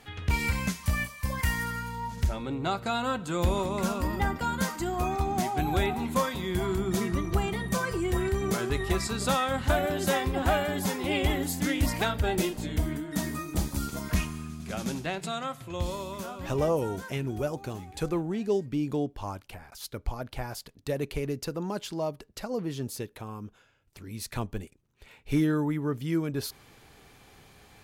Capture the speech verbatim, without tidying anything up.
Come and knock on our door. Come and knock on our door. We've been waiting for you. We've been waiting for you. Where the kisses are hers and hers, and here's three's company too. Come and dance on our floor. Hello and welcome to the Regal Beagle Podcast, a podcast dedicated to the much-loved television sitcom Three's Company. Here we review and discuss